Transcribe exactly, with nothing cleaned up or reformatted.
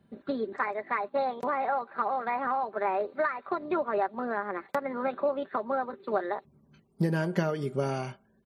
จีนขายก็ขายแพงไว้ออกเขาออกได้เขาออกบ่ได้หลายคนอยู่เขาอยากเมื่อหั่นน่ะถ้ามันบ่แม่นโควิดเขาเมื่อบ่ส่วนแล้วยะนางกล่าวอีกว่า